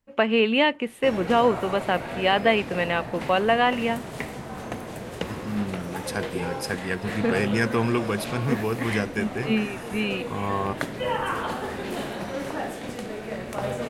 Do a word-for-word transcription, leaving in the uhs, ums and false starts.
पहेलियाँ किससे बुझाऊँ, तो बस आपकी याद आई तो मैंने आपको कॉल लगा लिया। हम्म, अच्छा किया अच्छा किया, क्योंकि पहेलियां तो हम लोग बचपन में बहुत बुझाते थे। जी जी। और